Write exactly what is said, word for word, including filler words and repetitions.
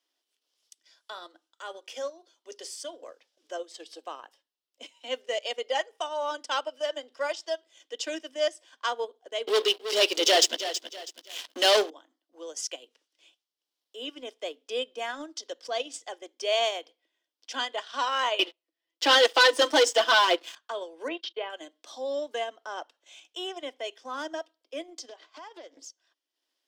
Um, I will kill with the sword those who survive. If the if it doesn't fall on top of them and crush them, the truth of this, I will they will be taken to judgment. Judgment. Judgment. No one will escape. Even if they dig down to the place of the dead, trying to hide, trying to find some place to hide, I will reach down and pull them up. Even if they climb up into the heavens,